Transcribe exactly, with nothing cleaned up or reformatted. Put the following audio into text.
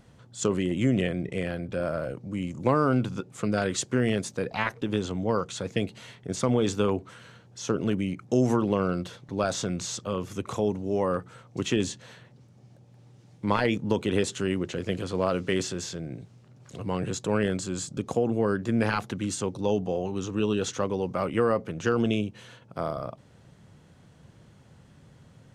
Soviet Union, and uh, we learned th- from that experience that activism works. I think in some ways, though, certainly we overlearned the lessons of the Cold War, which is my look at history, which I think has a lot of basis in among historians, is the Cold War didn't have to be so global. It was really a struggle about Europe and Germany. Uh,